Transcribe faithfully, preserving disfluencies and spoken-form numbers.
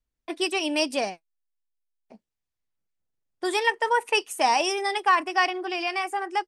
की जो इमेज है, तुझे नहीं लगता वो फिक्स है? ये इन्होंने कार्तिक आर्यन को ले लिया ना, ऐसा मतलब